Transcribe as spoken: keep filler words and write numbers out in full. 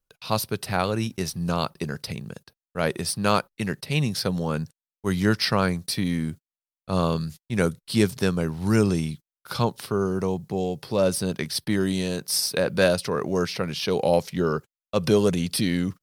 hospitality is not entertainment, right? It's not entertaining someone where you're trying to, um, you know, give them a really comfortable, pleasant experience at best or at worst, trying to show off your ability to